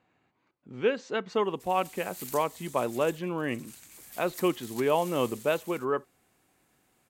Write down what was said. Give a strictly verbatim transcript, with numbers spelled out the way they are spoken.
This episode of the podcast is brought to you by Legend Rings. As coaches, we all know the best way to rep